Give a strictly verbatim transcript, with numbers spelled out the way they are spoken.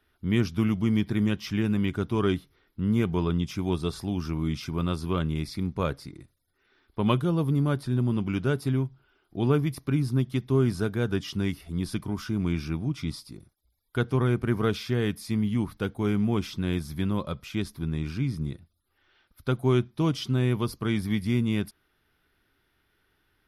между любыми тремя членами которой не было ничего заслуживающего названия симпатии, помогала внимательному наблюдателю уловить признаки той загадочной, несокрушимой живучести, которая превращает семью в такое мощное звено общественной жизни, в такое точное воспроизведение